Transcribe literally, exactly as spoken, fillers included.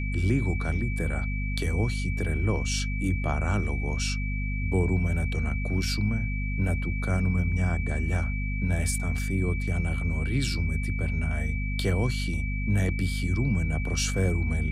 λίγο καλύτερα και όχι τρελός ή παράλογος, μπορούμε να τον ακούσουμε, να του κάνουμε μια αγκαλιά, να αισθανθεί ότι αναγνωρίζουμε τι περνάει και όχι να επιχειρούμε να προσφέρουμε